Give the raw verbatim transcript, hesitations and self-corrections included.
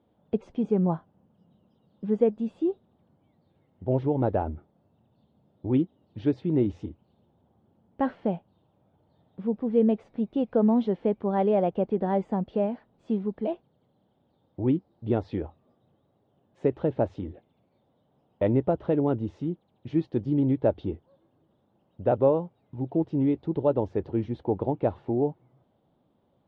Excusez-moi. Vous êtes d'ici? Bonjour, madame. Oui, je suis né ici. Parfait. Vous pouvez m'expliquer comment je fais pour aller à la cathédrale Saint-Pierre, s'il vous plaît? Oui, bien sûr. C'est très facile. Elle n'est pas très loin d'ici, juste dix minutes à pied. D'abord, vous continuez tout droit dans cette rue jusqu'au grand carrefour.